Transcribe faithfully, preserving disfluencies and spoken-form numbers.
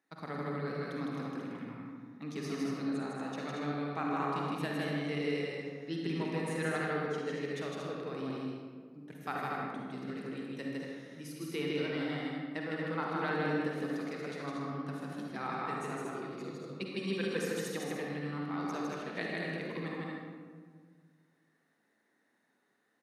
D'accordo, proprio quello che tu mi hai detto prima. Anch'io sono sempre esatta, cioè quando abbiamo parlato inizialmente il primo pensiero era quello di chiedere che ciò e poi per fare tutto dietro le quinte, discutendone, è venuto naturalmente il fatto che facevamo molta fatica a pensare a questo. E quindi per questo ci stiamo prendendo una pausa, per cercare di capire come